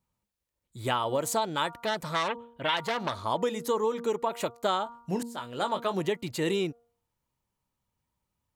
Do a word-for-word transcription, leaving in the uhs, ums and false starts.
ह्या वर्सा नाटकांत हांव राजा महाबलीचो रोल करपाक शकतां म्हूण सांगलां म्हाका म्हज्या टीचरीन.